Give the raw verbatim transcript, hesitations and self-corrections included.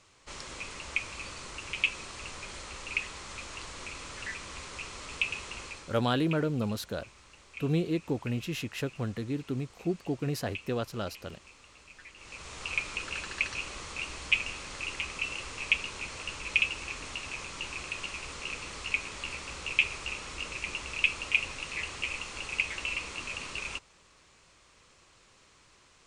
Ramali madam नमस्कार, तुमी एक कोंकणीची शिक्षक म्हणटकीर तुमी खूब कोंकणी साहित्य वाचलां आसतलें.